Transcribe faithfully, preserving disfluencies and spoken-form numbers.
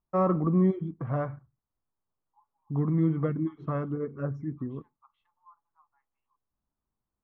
यार good news है। Good news bad news शायद ऐसी थी वो।